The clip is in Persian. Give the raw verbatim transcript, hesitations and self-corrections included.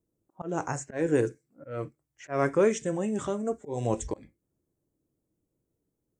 حالا از طریق شبکه‌های اجتماعی میخوایم اینو پروموت کنیم.